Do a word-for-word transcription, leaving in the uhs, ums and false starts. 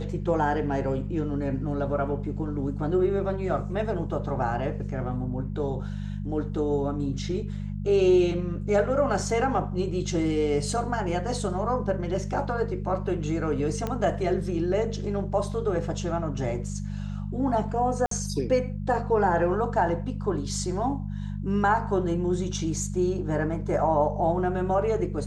titolare, ma ero- io non, ero- non lavoravo più con lui. Quando vivevo a New York mi è venuto a trovare perché eravamo molto, molto amici. E, e allora una sera ma- mi dice: Sormani, adesso non rompermi le scatole, ti porto in giro io. E siamo andati al Village in un posto dove facevano jazz. Una cosa Sì. spettacolare, un locale piccolissimo, ma con dei musicisti veramente. Ho, ho una memoria di questo